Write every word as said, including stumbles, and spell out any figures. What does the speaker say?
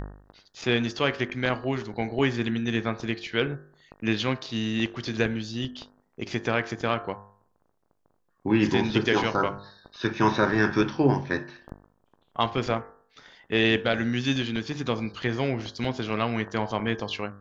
C'est une histoire avec les Khmers rouges. Donc en gros, ils éliminaient les intellectuels, les gens qui écoutaient de la musique, et cetera, et cetera quoi. Oui, C'était bon, une ceux qui en dictature, savent, quoi. ceux qui en savaient un peu trop, en fait. Un peu ça. Et bah, le musée du génocide, c'est dans une prison où justement ces gens-là ont été enfermés et torturés.